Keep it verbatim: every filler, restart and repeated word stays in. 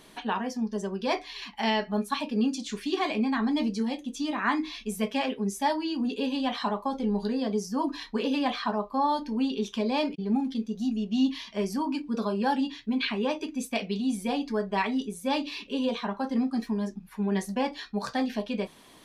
العرايس المتزوجات أه بنصحك ان انت تشوفيها، لاننا عملنا فيديوهات كتير عن الذكاء الانثوي وايه هي الحركات المغريه للزوج، وايه هي الحركات والكلام اللي ممكن تجيبي بيه زوجك وتغيري من حياتك، تستقبليه ازاي، تودعيه ازاي، ايه هي الحركات اللي ممكن في مناسبات مختلفه كده